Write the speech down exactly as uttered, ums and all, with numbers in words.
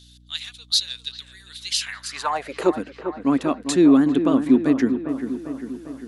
I have observed that the rear of this house is ivy covered, right up to and above your bedroom.